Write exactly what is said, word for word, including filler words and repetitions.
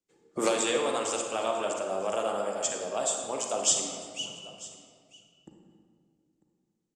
Vegeu en els desplegables de la barra de navegació de baix molts dels símbols.